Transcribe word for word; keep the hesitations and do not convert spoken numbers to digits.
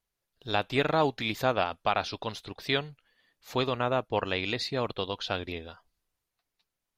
La tierra utilizada para su construcción fue donada por la Iglesia ortodoxa griega.